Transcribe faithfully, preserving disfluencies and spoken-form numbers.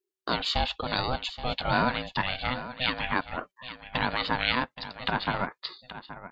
Els seus coneguts ho trobaven intel·ligent i amigable, però més aviat reservat.